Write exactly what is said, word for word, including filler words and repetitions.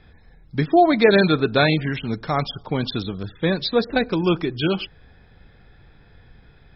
Before we get into the dangers and the consequences of offense, let's take a look at just